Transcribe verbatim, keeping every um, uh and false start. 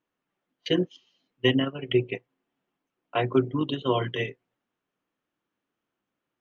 Since they never decay, I could do this all day.